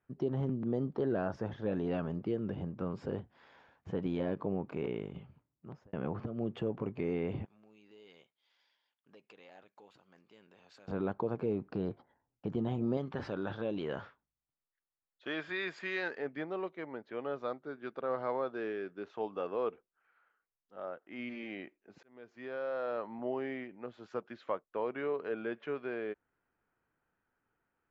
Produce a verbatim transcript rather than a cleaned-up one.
tienes en mente la haces realidad, ¿me entiendes? Entonces sería como que, no sé, me gusta mucho porque es muy de, de crear cosas, ¿me entiendes? O sea, hacer las cosas que, que, que tienes en mente, hacerlas realidad. Sí, sí, sí, en- entiendo lo que mencionas. Antes yo trabajaba de, de soldador, ah, y se me hacía muy, no sé, satisfactorio el hecho de